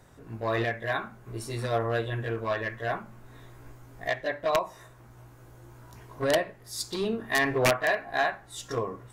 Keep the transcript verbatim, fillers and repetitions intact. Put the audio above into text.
boiler drum. This is our horizontal boiler drum. At the top, where steam and water are stored.